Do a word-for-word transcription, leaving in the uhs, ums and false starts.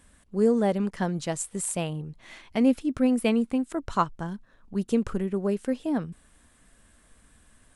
We'll let him come just the same, and if he brings anything for Papa, we can put it away for him."